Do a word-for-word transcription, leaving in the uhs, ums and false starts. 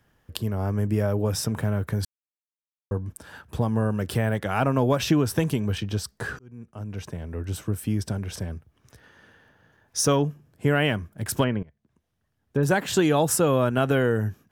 you know, maybe I was some kind of cons- or plumber, mechanic. I don't know what she was thinking, but she just couldn't understand or just refused to understand. So here I am explaining it. There's actually also another